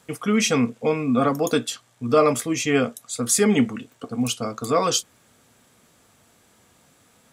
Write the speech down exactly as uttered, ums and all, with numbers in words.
включен, он работать в данном случае совсем не будет, потому что оказалось, что